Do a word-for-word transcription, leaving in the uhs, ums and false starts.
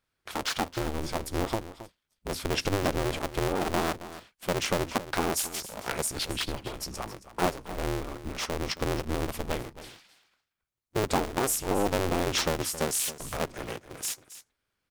Quatsch da, was ich jetzt mache. Das für die Stimme leider nicht optimal, aber für einen schönen Podcast reiße ich mich nochmal zusammen. Also wenn eine schöne Stunde miteinander verbringen. Und dann, was war denn mein schönstes Werterlebnis?